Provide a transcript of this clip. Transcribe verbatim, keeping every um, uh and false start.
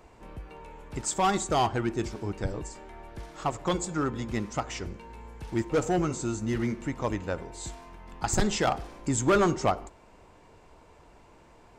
Its five-star heritage hotels have considerably gained traction, with performances nearing pre-COVID levels. Essentia is well on track